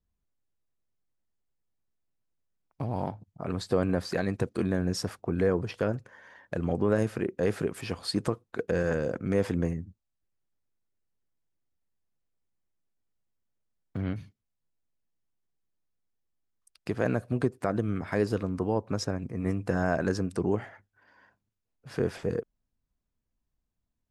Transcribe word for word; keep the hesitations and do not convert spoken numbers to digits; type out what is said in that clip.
اه، على المستوى النفسي، يعني انت بتقول لي انا لسه في الكلية وبشتغل، الموضوع ده هيفرق هيفرق في شخصيتك آه مية في المية. مم. كفاية انك ممكن تتعلم حاجة زي الانضباط مثلا، ان انت لازم تروح في في